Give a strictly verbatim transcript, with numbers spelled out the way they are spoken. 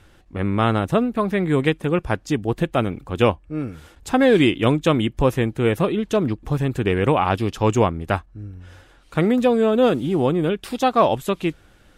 웬만해선 평생교육 혜택을 받지 못했다는 거죠. 음. 참여율이 영 점 이 퍼센트에서 일 점 육 퍼센트 내외로 아주 저조합니다. 음. 강민정 의원은 이 원인을 투자가 없었기